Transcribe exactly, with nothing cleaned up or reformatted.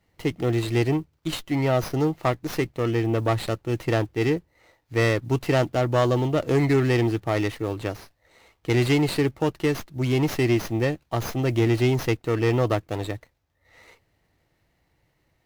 teknolojilerin iş dünyasının farklı sektörlerinde başlattığı trendleri ve bu trendler bağlamında öngörülerimizi paylaşıyor olacağız. Geleceğin İşleri Podcast bu yeni serisinde aslında geleceğin sektörlerine odaklanacak.